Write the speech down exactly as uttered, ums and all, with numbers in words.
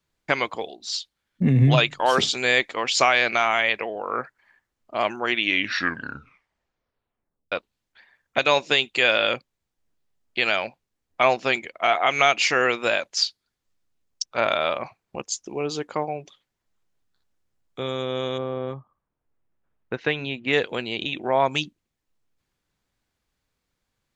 chemicals hmm like So, arsenic or cyanide or um, radiation. That I don't think uh, you know. I don't think I, I'm not sure that uh, what's the, what is it called? Uh, the thing you get when you eat raw meat.